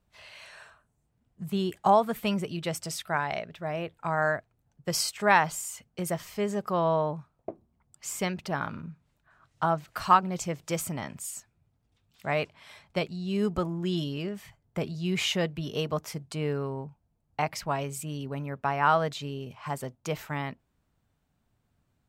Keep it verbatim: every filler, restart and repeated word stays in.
The all the things that you just described, right, are the stress is a physical symptom of cognitive dissonance, right? That you believe that you should be able to do X, Y, Z when your biology has a different